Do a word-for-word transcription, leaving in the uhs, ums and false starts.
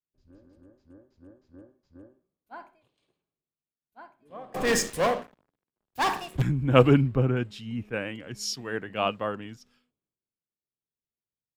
Fuck this. Fuck. Fuck this. Nothing but a G thing. I swear to God, Barmies.